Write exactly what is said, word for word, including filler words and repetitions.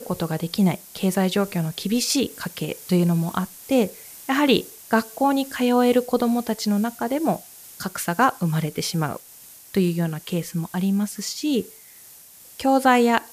ことができない経済状況の厳しい家計というのもあって、やはり学校に通える子どもたちの中でも格差が生まれてしまうというようなケースもありますし、教材や